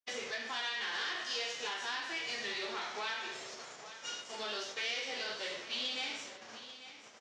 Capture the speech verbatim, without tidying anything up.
Sirven para nadar y desplazarse en medios acuáticos, como los peces, los delfines,